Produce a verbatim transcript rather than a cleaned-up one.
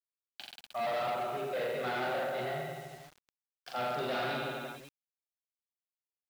और आप इसे कैसे माना करते हैं? आप तो जान ही